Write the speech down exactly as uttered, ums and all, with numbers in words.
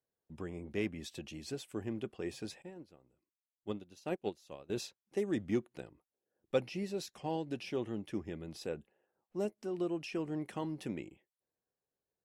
bringing babies to Jesus for him to place his hands on them. When the disciples saw this, they rebuked them. But Jesus called the children to him and said, "Let the little children come to me,